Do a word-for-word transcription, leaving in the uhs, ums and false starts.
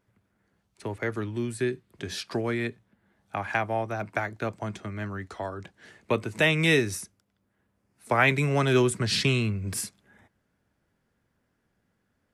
So if I ever lose it, destroy it, I'll have all that backed up onto a memory card. But the thing is, finding one of those machines